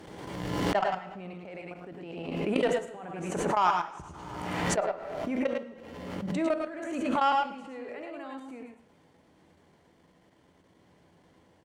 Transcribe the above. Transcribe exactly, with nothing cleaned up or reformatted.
definitely communicating with the dean. He doesn't want to be surprised. So you can do a courtesy copy to anyone else you